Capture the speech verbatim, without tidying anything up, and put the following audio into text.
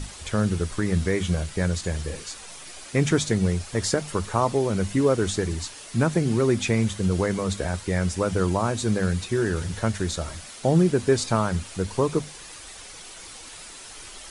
Turn to the pre-invasion Afghanistan days. Interestingly, except for Kabul and a few other cities, nothing really changed in the way most Afghans led their lives in their interior and countryside, only that this time, the cloak of